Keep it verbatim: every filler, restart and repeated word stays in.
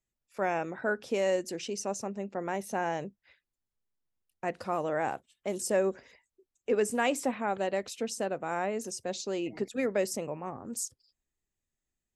from her kids or she saw something from my son, I'd call her up. And so it was nice to have that extra set of eyes, especially because we were both single moms.